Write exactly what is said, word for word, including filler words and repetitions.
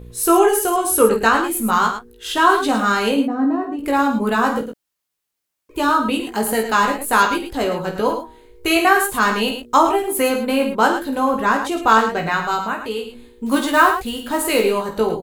સોળસો સુડતાલીસમાં શાહજહાંએ નાના દીકરા મુરાદ ત્યાં બિનઅસરકારક સાબિત થયો હતો તેના સ્થાને ઔરંગઝેબને બલ્ખનો રાજ્યપાલ બનાવવા માટે ગુજરાતથી ખસેડ્યો હતો.